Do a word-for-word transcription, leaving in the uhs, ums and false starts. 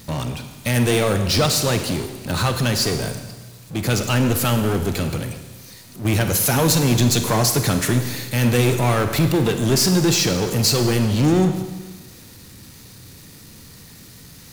Bond, and they are just like you. Now, how can I say that? Because I'm the founder of the company. We have a thousand agents across the country, and they are people that listen to the show, and so when you